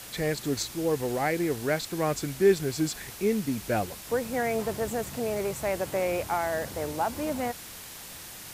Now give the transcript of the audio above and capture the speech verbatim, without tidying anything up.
chance to explore a variety of restaurants and businesses in Deep Ellum. We're hearing the business community say that they are they love the event.